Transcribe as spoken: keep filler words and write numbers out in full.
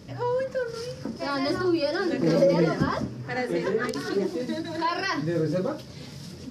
Es bonito, ¿no? ¿De dónde estuvieron? ¿De dónde hogar? Para hacer. ¿De reserva?